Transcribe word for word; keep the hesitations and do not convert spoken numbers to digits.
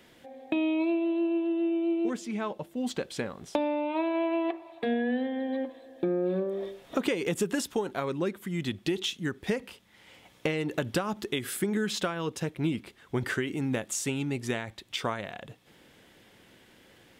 Or see how a full step sounds. Okay, it's at this point I would like for you to ditch your pick and adopt a finger-style technique when creating that same exact triad.